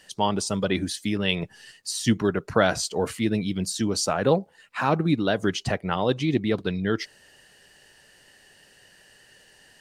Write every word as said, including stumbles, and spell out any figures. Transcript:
respond to somebody who's feeling super depressed or feeling even suicidal? How do we leverage technology to be able to nurture